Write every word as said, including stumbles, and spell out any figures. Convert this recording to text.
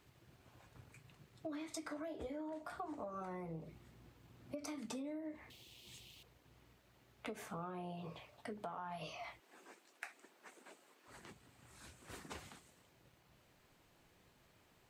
Oh, I have to go right now. Come on. We have to have dinner. Okay, fine. Goodbye.